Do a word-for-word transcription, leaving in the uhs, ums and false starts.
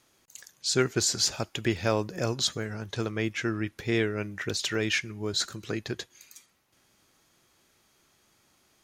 Services had to be held elsewhere until a major repair and restoration was completed.